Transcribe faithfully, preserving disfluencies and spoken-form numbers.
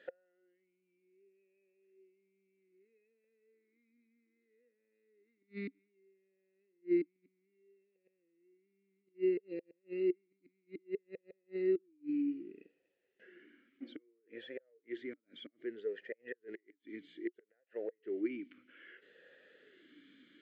So you see how you see how that softens those changes, and it's it's it's a natural way to weep.